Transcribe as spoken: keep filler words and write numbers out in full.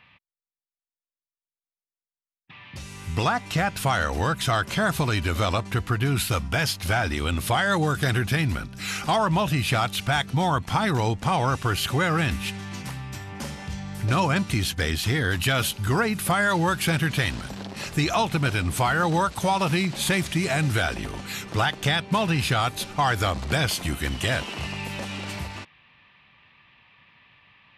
Black Cat Fireworks are carefully developed to produce the best value in firework entertainment. Our multi-shots pack more pyro power per square inch. No empty space here, just great fireworks entertainment. The ultimate in firework quality, safety, and value. Black Cat multi-shots are the best you can get.